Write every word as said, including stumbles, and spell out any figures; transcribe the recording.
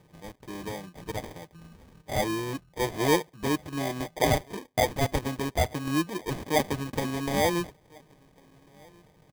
Aí eu vou, deito no, no quarto, aí o gato vem deitar comigo, eu estou apresentando eles.